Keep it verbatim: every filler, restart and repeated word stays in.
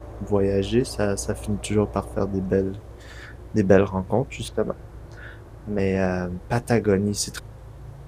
voyager, ça, ça finit toujours par faire des belles, des belles rencontres, justement. Mais euh, Patagonie, c'est